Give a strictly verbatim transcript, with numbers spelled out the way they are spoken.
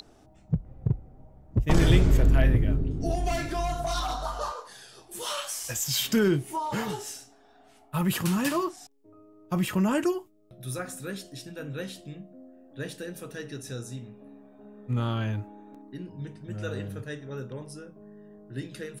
Ich nehme den linken Verteidiger. Oh mein Gott, was? Es ist still. Was? Habe ich Ronaldo? Habe ich Ronaldo? Du sagst recht, ich nehme deinen rechten. Rechter Innenverteidiger C R sieben. Nein. In, mit mittlerer Innenverteidiger war der Bronze. Linker Innenverteidiger